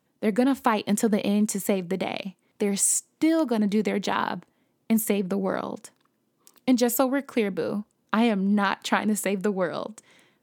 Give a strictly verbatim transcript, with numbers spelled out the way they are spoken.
They're going to fight until the end to save the day. They're still going to do their job and save the world. And just so we're clear, boo, I am not trying to save the world.